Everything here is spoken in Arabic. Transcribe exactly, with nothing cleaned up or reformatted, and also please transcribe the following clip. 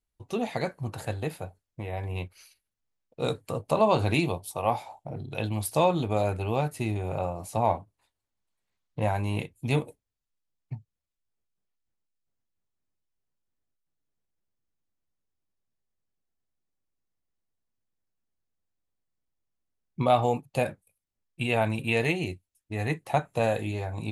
قلت له حاجات متخلفة يعني. الط- الطلبة غريبة بصراحة، ال- المستوى اللي بقى دلوقتي بقى صعب يعني دي. ما هو ت- يعني يا ريت، يا ريت حتى يعني